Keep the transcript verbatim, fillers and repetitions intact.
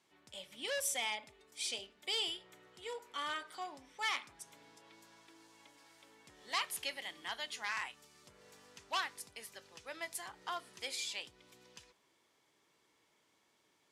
If you said shape B, you are correct. Let's give it another try. What is the perimeter of this shape?